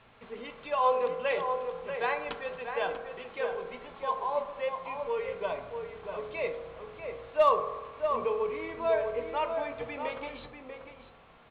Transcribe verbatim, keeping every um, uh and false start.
If you hit you on the blade, you bang your face itself. Be careful. This is for all safety for you guys. Okay. Okay. So, so the river is not going to be making